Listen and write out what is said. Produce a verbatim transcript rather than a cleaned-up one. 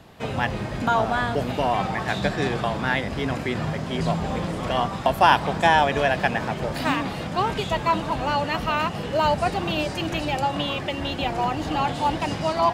มันเบามากบ่งบอกนะครับก็คือเบามากอย่างที่น้องฟินน้องเบกกี้บอกก็ขอฝากโคก้าไว้ด้วยแล้วกันนะครับผมค่ะก็กิจกรรมของเรานะคะเราก็จะมีจริงๆเนี่ยเรามีเป็นมีเดียร้อนเนาะพร้อมกันทั่วโลก